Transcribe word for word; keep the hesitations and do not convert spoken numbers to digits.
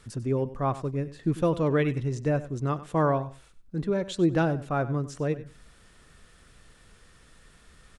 said the old profligate, who felt already that his death was not far off, and who actually died five months later.